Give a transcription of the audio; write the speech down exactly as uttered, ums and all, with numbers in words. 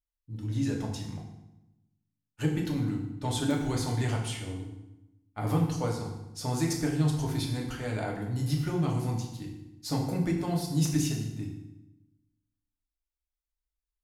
Nous lise attentivement. Répétons-le, tant cela pourrait sembler absurde. À vingt-trois ans, sans expérience professionnelle préalable, ni diplôme à revendiquer, sans compétences ni spécialité,